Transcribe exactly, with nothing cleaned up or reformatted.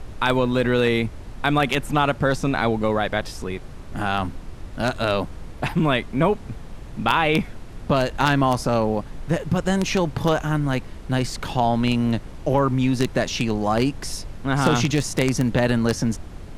I will literally, I'm like, it's not a person. I will go right back to sleep. Um, uh-oh. I'm like, nope, bye. But I'm also, th- but then she'll put on like nice calming or music that she likes. Uh-huh. So she just stays in bed and listens